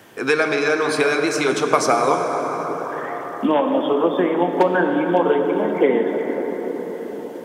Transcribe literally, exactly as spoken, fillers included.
¿De la medida anunciada el dieciocho pasado? No, nosotros seguimos con el mismo régimen que es.